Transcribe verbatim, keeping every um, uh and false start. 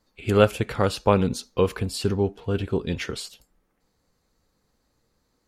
He left a correspondence of considerable political interest.